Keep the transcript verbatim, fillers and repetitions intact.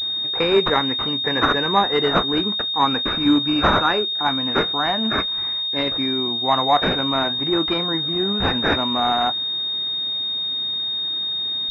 page. I'm the Kingpin of Cinema. It is linked on the Q B site. I'm in his friends. And if you want to watch some uh, video game reviews and some uh,